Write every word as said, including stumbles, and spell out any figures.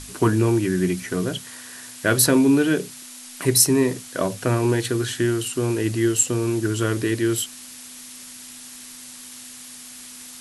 polinom gibi birikiyorlar. Ya abi sen bunları hepsini alttan almaya çalışıyorsun, ediyorsun, göz ardı ediyorsun.